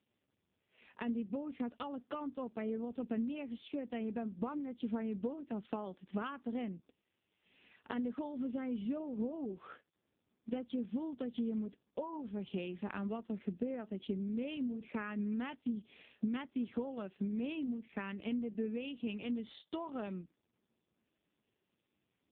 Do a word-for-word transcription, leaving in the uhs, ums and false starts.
En die boot gaat alle kanten op en je wordt op en neer geschud en je bent bang dat je van je boot afvalt, het water in. En de golven zijn zo hoog dat je voelt dat je je moet overgeven aan wat er gebeurt. Dat je mee moet gaan met die, met die golf, mee moet gaan in de beweging, in de storm.